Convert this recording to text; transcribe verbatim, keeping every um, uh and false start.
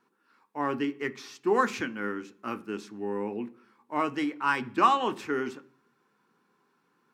or the extortioners of this world, or the idolaters